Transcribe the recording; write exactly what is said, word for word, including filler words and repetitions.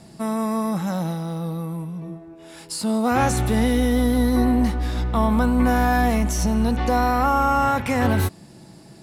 So I spend all my nights in the dark and I